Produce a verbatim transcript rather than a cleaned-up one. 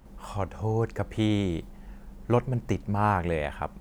ขอโทษครับพี่รถมันติดมากเลยครับ